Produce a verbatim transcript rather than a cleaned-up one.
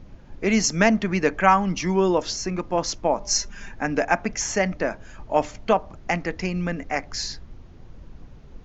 It is meant to be the crown jewel of Singapore sports and the epic centre of top entertainment acts.